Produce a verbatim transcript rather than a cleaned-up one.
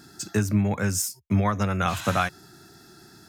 is more is more than enough that I